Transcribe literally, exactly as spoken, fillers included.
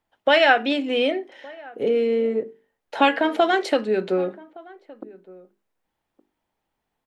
Bayağı bildiğin e, Tarkan falan çalıyordu.